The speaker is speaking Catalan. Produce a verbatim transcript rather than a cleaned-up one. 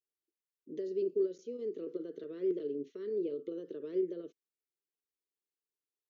Desvinculació entre el pla de treball de l'infant i el pla de treball de la família.